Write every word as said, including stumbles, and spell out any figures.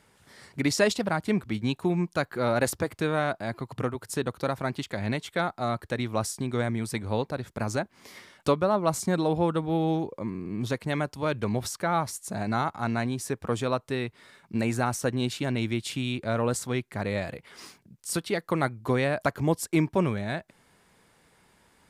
Když se ještě vrátím k Bídníkům, tak respektive jako k produkci doktora Františka Hynečka, který vlastní Goya Music Hall tady v Praze, to byla vlastně dlouhou dobu, řekněme, tvoje domovská scéna a na ní si prožila ty nejzásadnější a největší role svojí kariéry. Co ti jako na Goye tak moc imponuje?